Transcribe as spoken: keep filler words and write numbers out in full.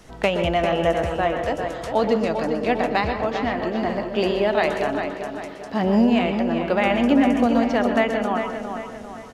കൈ ഇങ്ങനെ നല്ല രസമായിട്ട് ഒതുങ്ങിയൊക്കെ നിൽക്കും കേട്ടോ. ബാക്ക് പോർഷൻ ആണെങ്കിൽ നല്ല ക്ലിയർ ആയിട്ടാണ് ഭംഗിയായിട്ട് നമുക്ക് വേണമെങ്കിൽ നമുക്കൊന്ന് ചെറുതായിട്ടൊന്ന്